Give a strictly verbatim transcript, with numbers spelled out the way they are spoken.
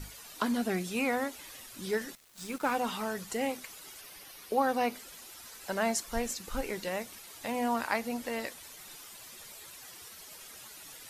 another year, you're, you got a hard dick, or like a nice place to put your dick. And you know what, I think that